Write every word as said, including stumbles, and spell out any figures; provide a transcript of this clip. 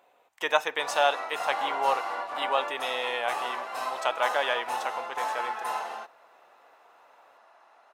¿Qué te hace pensar esta keyword igual tiene aquí mucha traca y hay mucha competencia dentro?